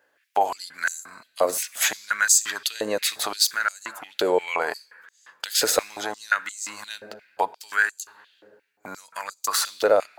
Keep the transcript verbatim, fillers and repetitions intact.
pohlídneme a všimneme si, že to je něco, co bychom rádi kultivovali, tak se samozřejmě nabízí hned odpověď, no ale to jsem teda